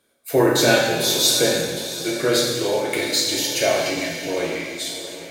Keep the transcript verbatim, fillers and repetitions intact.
For example, suspend the present law against discharging employees.